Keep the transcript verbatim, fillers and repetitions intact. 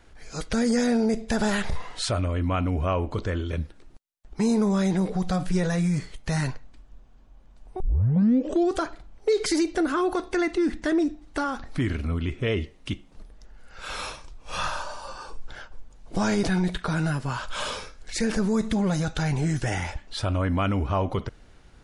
Jotain jännittävää, sanoi Manu haukotellen. Minua ei nukuta vielä yhtään. Nukuta? Miksi sitten haukottelet yhtä mittaa? Virnuili Heikki. Vaihda nyt kanavaa. Sieltä voi tulla jotain hyvää, sanoi Manu haukotellen.